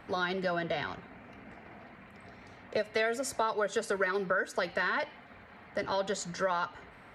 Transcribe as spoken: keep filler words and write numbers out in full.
line going down. If there's a spot where it's just a round burst like that, then I'll just drop